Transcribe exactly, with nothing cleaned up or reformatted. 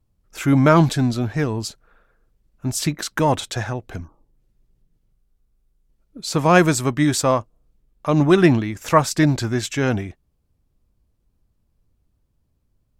through mountains and hills, and seeks God to help him. Survivors of abuse are unwillingly thrust into this journey.